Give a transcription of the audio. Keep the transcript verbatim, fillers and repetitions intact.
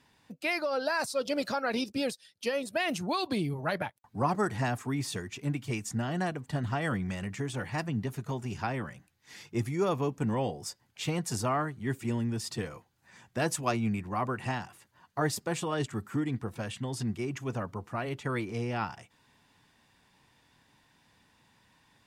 Qué golazo, Jimmy Conrad, Heath Pierce, James Bench. We'll be right back. Robert Half research indicates nine out of ten hiring managers are having difficulty hiring. If you have open roles, chances are you're feeling this too. That's why you need Robert Half. Our specialized recruiting professionals engage with our proprietary A I.